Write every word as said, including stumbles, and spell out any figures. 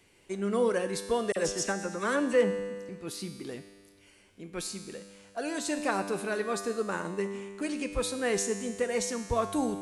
In un'ora rispondere a sessanta domande? Impossibile, impossibile. Allora io ho cercato fra le vostre domande quelli che possono essere di interesse un po' a tutti.